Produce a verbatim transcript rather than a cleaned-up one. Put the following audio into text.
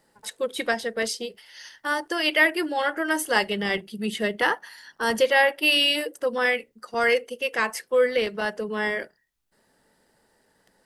কাজ করছি পাশাপাশি। আহ, তো এটা আর কি মনোটোনাস লাগে না আর কি বিষয়টা। আহ, যেটা আর কি তোমার ঘরে থেকে কাজ করলে বা তোমার